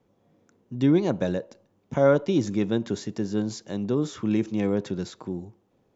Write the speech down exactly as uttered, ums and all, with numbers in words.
during a ballot priority is given to citizens and those who live nearer to the school